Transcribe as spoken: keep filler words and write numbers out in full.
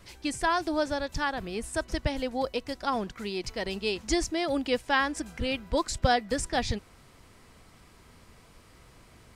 कि साल दो हज़ार अठारह में सबसे पहले वो एक अकाउंट क्रिएट करेंगे जिसमें उनके फैंस ग्रेट बुक्स पर डिस्कशन